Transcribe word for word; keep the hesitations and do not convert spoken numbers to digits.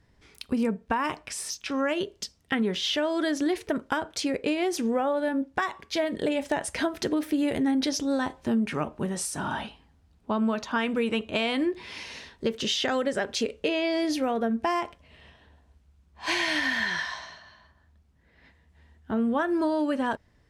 With your back straight and your shoulders, lift them up to your ears, roll them back gently if that's comfortable for you, and then just let them drop with a sigh. One more time, breathing in, lift your shoulders up to your ears, roll them back. And one more without.